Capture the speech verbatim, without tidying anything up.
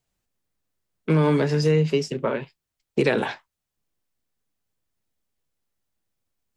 No, hombre, eso sí es difícil, para ver. Tírala.